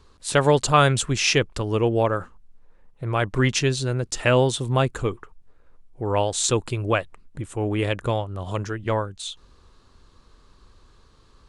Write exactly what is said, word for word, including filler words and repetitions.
Several times we shipped a little water, and my breeches and the tails of my coat were all soaking wet before we had gone a hundred yards.